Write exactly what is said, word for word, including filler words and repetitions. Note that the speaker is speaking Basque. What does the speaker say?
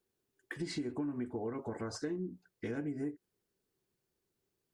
Krisi ekonomiko orokorraz gain, hedabideek